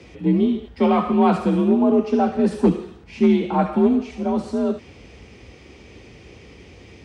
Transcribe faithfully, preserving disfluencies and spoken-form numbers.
de mii, și o la cunoaște nu numărul, ci l-a crescut. Și atunci vreau să